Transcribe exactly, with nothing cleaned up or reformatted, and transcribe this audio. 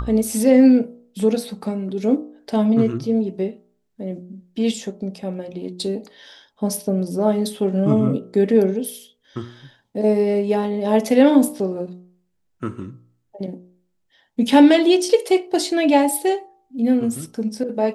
Hani sizi en zora sokan durum tahmin Hı hı. ettiğim gibi hani birçok mükemmeliyetçi hastamızda aynı Hı sorunu hı. görüyoruz. Hı hı. Ee, Yani erteleme hastalığı. Hı hı. Hani mükemmelliyetçilik tek başına gelse Hı inanın hı. sıkıntı. Belki